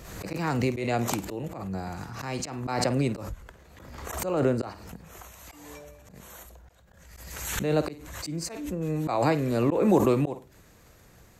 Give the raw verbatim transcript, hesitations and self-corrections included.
Khách hàng thì bên em chỉ tốn khoảng hai trăm ba trăm nghìn thôi, rất là đơn giản. Nên là cái chính sách bảo hành lỗi một đổi một